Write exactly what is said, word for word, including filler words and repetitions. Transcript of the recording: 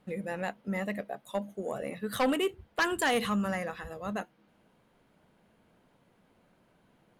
หรือแม้แบบแม้แต่กับแบบครอบครัวอะไรเงี้ยคือเขาไม่ได้ตั้งใจทำอะไรหรอกค่ะแต่ว่าแบบ